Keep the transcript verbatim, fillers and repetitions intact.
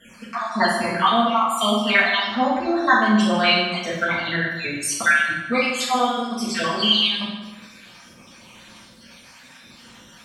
Yes, it's all about self-care, and I hope you have enjoyed the different interviews from Rachel to Jolene